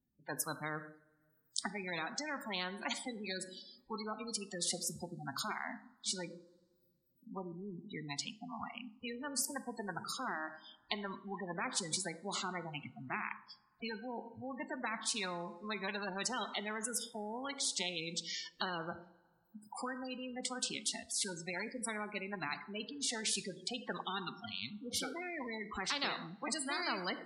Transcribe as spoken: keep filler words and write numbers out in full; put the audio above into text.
That's with her figuring out dinner plans. And he goes, well, do you want me to take those chips and put them in the car? She's like, what do you mean you're going to take them away? He goes, no, I'm just going to put them in the car, and then we'll get them back to you. And she's like, well, how am I going to get them back? He goes, well, we'll get them back to you when we go to the hotel. And there was this whole exchange of coordinating the tortilla chips. She was very concerned about getting them back, making sure she could take them on the plane, which is a very weird question. I know. Which is not a lick